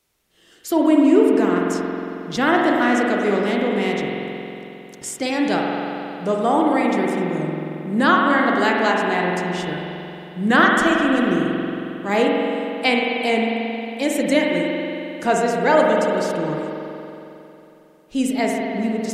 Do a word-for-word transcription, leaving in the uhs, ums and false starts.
So when you've got Jonathan Isaac of the Orlando Magic, stand up, the Lone Ranger, if you will, not wearing a Black Lives Matter t-shirt, not taking a knee, right? And, and incidentally, because it's relevant to the story, he's, as we would